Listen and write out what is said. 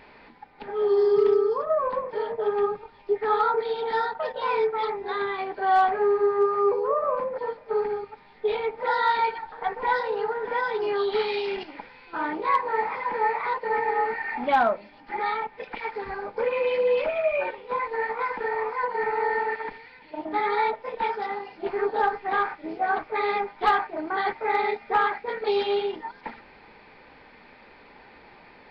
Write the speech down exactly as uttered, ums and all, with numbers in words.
Ooh, you call me up again tonight, but ooh, this time I'm telling you, I'm telling you, we are never, ever, ever. No. Back together, we are never, ever, ever. Back together, you go talk to your friends, talk to my friends, talk to me.